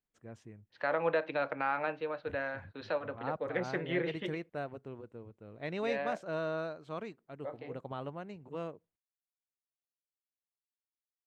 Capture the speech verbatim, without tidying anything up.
Gasin. Sekarang udah tinggal kenangan sih Mas, udah susah, udah punya keluarga Apa ya sendiri. jadi cerita betul betul betul. Anyway Mas, Ya, uh, sorry, aduh ke- udah oke. kemalaman nih. Gue